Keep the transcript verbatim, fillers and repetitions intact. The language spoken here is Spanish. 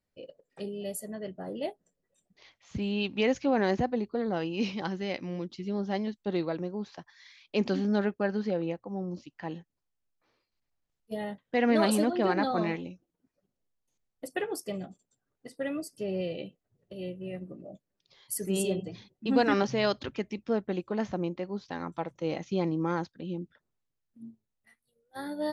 eh, en la escena del baile. Sí, vieres que bueno, esa película la vi hace muchísimos años, pero igual me gusta. Entonces no recuerdo si había como musical, Ya. pero me No, imagino que según yo van a no. ponerle. Esperemos que no. Esperemos que eh, digan como Sí, suficiente. y bueno, no sé, otro, ¿qué tipo de películas también te gustan, aparte de así animadas, por ejemplo?